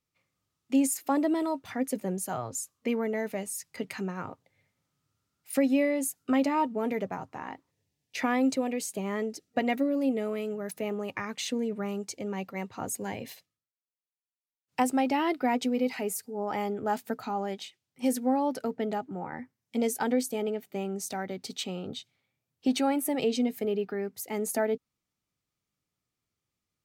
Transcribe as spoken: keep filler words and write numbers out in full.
These fundamental parts of themselves they were nervous could come out. For years, my dad wondered about that, trying to understand, but never really knowing where family actually ranked in my grandpa's life. As my dad graduated high school and left for college, his world opened up more, and his understanding of things started to change. He joined some Asian affinity groups and started